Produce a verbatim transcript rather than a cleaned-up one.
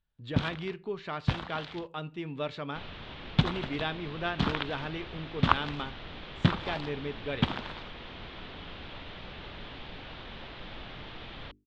जहाँगीरको शासनकालको अन्तिम वर्षमा उनी बिरामी हुँदा नूरजहाँले उनको नाममा सिक्का निर्मित गरे।